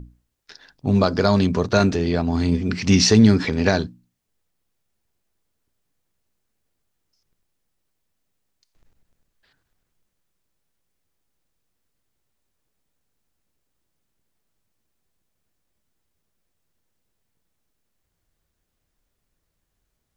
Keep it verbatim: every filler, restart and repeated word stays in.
Un background importante, digamos, en diseño en general.